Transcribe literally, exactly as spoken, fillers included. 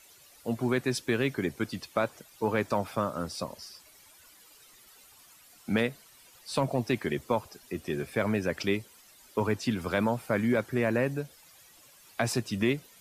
On pouvait espérer que les petites pattes auraient enfin un sens. Mais, sans compter que les portes étaient fermées à clé, aurait-il vraiment fallu appeler à l'aide? À cette idée,